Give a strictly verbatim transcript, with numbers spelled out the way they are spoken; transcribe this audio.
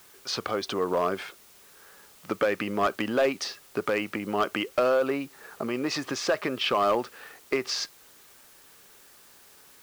supposed to arrive. The baby might be late, the baby might be early. I mean, this is the second child. It's